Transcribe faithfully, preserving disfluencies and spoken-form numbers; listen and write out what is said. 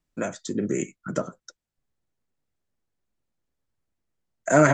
لا في الام بي اي اعتقد. انا